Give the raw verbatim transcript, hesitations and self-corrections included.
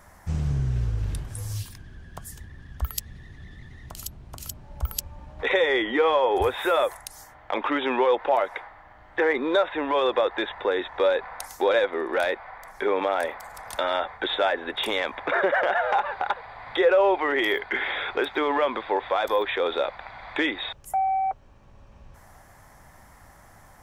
Hey, yo, what's up? I'm cruising Royal Park. There ain't nothing royal about this place, but whatever, right? Who am I? Uh, besides the champ. Get over here. Let's do a run before five oh shows up. Peace.